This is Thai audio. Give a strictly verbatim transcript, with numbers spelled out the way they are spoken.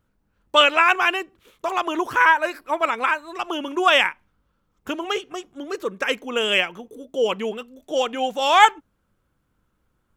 เปิดร้านมาเนี่ยต้องรับมือลูกค้าแล้วเขามาหลังร้านต้องรับมือมึงด้วยอ่ะคือมึงไม่ไม่มึงไม่สนใจกูเลยอ่ะกูโกรธอยู่กูโกรธอยู่ฟอน